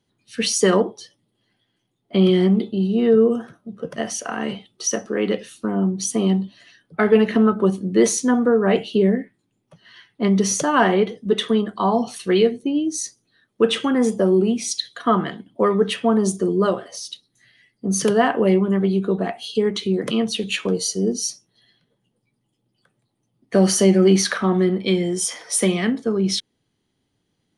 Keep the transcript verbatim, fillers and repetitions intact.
for silt. And you, we'll put S I to separate it from sand, are going to come up with this number right here and decide between all three of these which one is the least common or which one is the lowest. And so that way, whenever you go back here to your answer choices, they'll say the least common is sand, the least